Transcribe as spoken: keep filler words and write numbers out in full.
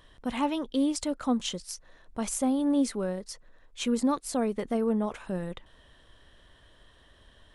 But having eased her conscience by saying these words, she was not sorry that they were not heard.